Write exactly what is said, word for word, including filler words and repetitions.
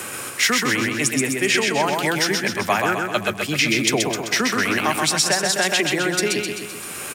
TruGreen is the official lawn care treatment provider of the P G A Tour. TruGreen offers a satisfaction guarantee.